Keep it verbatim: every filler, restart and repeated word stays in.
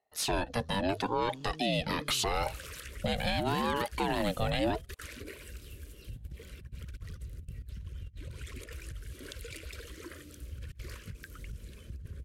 Saatetaan nyt uutta I X:ää. Niin ei voi olla kylmäkoneella.